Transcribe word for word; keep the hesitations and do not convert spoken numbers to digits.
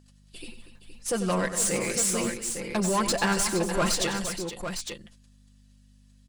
said Lawrence seriously. I want to ask you a question.